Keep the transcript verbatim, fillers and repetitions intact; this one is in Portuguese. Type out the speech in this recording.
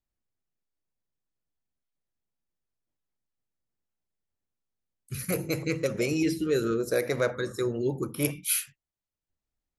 É bem isso mesmo. Será que vai aparecer um louco aqui?